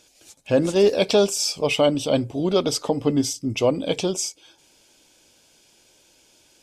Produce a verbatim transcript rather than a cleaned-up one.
Henry Eccles, wahrscheinlich ein Bruder des Komponisten John Eccles.